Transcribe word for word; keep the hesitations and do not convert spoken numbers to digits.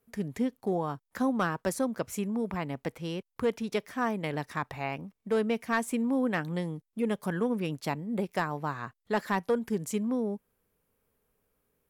ถึงทึกกลัวเข้ามาผสมกับสินหมู่ภายในประเทศเพื่อที่จะขายในราคาแพงโดยแม่ค้าสินหมู่หนังหนึ่งอยู่นครหลวงเวียงจันทน์ได้กล่าวว่าราคาต้นทุนสินหมู่